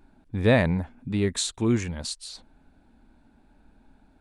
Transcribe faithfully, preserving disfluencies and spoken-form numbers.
Then the exclusionists.